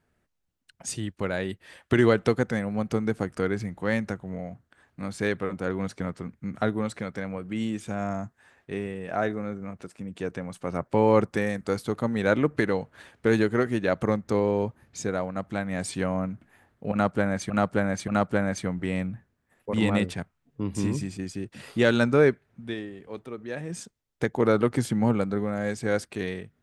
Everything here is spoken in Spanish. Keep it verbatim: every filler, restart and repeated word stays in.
Sí, por ahí. Pero igual toca tener un montón de factores en cuenta, como, no sé, de pronto algunos que no, ten- algunos que no tenemos visa, eh, algunos de nosotros que ni siquiera tenemos pasaporte, entonces toca mirarlo, pero, pero yo creo que ya pronto será una planeación, una planeación, una planeación, una planeación bien, bien Formal. hecha. Sí, Ujú. sí, sí, sí. Y hablando de, de otros viajes, ¿te acuerdas lo que estuvimos hablando alguna vez, Sebas, que